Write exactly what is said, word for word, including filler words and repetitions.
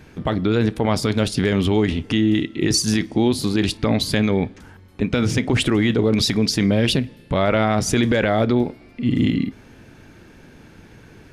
impacto das informações que nós tivemos hoje, que esses cursos eles estão sendo, tentando ser construídos agora no segundo semestre para ser liberado e